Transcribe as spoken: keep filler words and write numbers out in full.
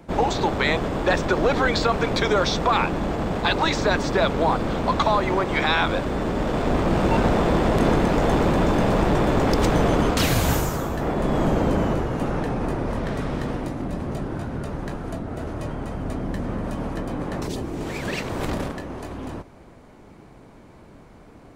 Postal van that's delivering something to their spot. At least that's step one. I'll call you when you have it.